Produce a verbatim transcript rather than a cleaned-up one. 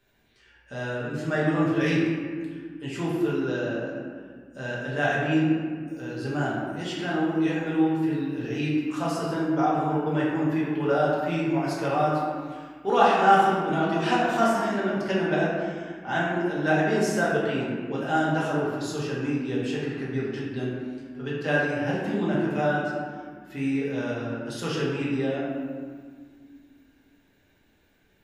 آه مثل ما يقولون في العيد نشوف اللاعبين زمان ايش كانوا يعملوا في العيد، خاصة بعضهم ربما يكون في بطولات في معسكرات وراح ناخذ ونعطي، خاصة احنا بنتكلم بعد عن اللاعبين السابقين والان دخلوا في السوشيال ميديا بشكل كبير جدا، فبالتالي هل في مناكفات في السوشيال ميديا